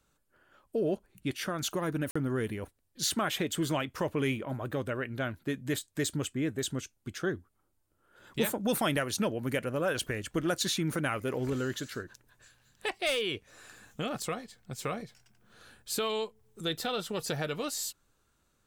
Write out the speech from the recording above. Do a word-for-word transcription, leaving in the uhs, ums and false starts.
Or you're transcribing it from the radio. Smash Hits was like properly, oh my God, they're written down. This this must be it. This must be true. Yeah. We'll, f- we'll find out it's not when we get to the letters page, but let's assume for now that all the lyrics are true. Hey! No, that's right. That's right. So they tell us what's ahead of us.